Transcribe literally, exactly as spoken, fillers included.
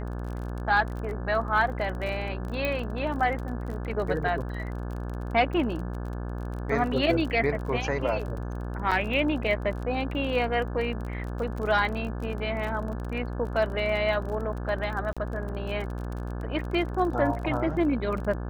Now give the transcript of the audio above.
साथ व्यवहार कर रहे हैं, ये ये हमारी संस्कृति को बताता है है कि नहीं? तो हम ये नहीं कह सकते हैं कि हाँ ये नहीं कह सकते हैं कि अगर कोई कोई पुरानी चीजें हैं हम उस चीज को कर रहे हैं या वो लोग कर रहे हैं हमें पसंद नहीं है, तो इस चीज को हम संस्कृति से नहीं जोड़ सकते।